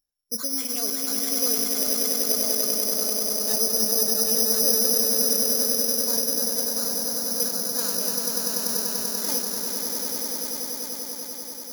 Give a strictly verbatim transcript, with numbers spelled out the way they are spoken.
我之前也有尝试过一个来我工作的一个课程，啊，真的非常非常大量，太